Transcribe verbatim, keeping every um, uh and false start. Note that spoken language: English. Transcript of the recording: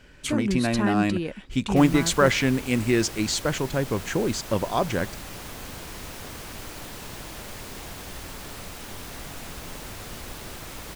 from eighteen ninety-nine. You, he coined the expression it? in his A Special Type of Choice of Object.